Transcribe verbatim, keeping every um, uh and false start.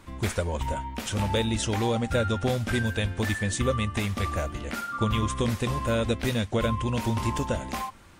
Questa volta, sono belli solo a metà dopo un primo tempo difensivamente impeccabile, con Houston tenuta ad appena quarantuno punti totali.